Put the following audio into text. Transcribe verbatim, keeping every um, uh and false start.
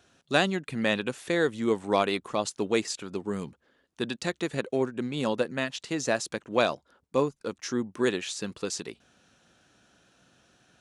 Lanyard commanded a fair view of Roddy across the waist of the room. The detective had ordered a meal that matched his aspect well, both of true British simplicity.